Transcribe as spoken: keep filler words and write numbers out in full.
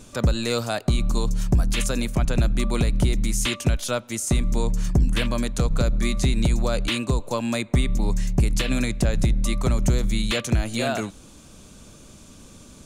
taba leo haiko. Machesa ni Fanta na Bibo like K B C, tuna trap simple. Mrembo ametoka B G ni wa Ingo kwa my people. Kejani unahitaji tiko na utoe viatu na hiyo yeah.